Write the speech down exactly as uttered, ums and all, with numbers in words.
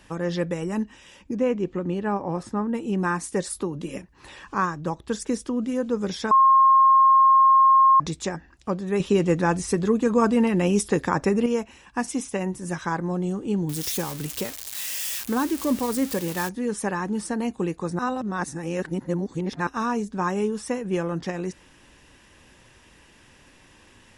Žebeljan, gde je diplomirao osnovne i master studije, a doktorske studije dovršava od dve hiljade dvadeset druge. godine na istoj katedri je asistent za harmoniju i muzičke oblike. Mladi kompozitor je razvio saradnju sa nekoliko znala masna je muhinišna, a izdvajaju se violončelist